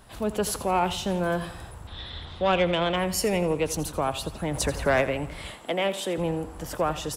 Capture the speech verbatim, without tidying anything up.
with the squash and the watermelon. I'm assuming we'll get some squash. The plants are thriving. And actually, I mean, the squash is